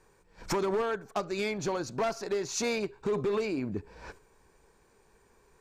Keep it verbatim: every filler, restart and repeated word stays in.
For the word of the angel is, blessed is she who believed,